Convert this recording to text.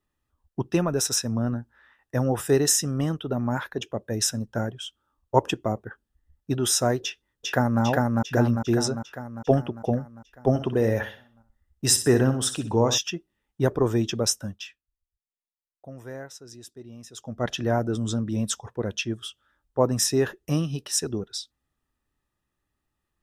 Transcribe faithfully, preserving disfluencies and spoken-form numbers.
O tema dessa semana é um oferecimento da marca de papéis sanitários OptiPaper e do site canal da limpeza ponto com ponto br. Esperamos que goste e aproveite bastante. Conversas e experiências compartilhadas nos ambientes corporativos podem ser enriquecedoras.